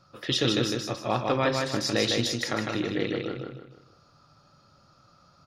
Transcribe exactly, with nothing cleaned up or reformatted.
Official list of authorized translations currently available.